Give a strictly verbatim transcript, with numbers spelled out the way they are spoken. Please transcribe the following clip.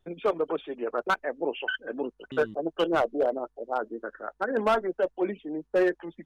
some the possibility, but not a brush, a brush. I'm not going to be an answer. I imagine the police in the